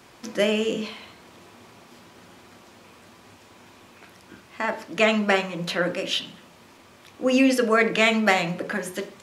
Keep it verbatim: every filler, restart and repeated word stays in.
They have gangbang interrogation. We use the word gangbang because the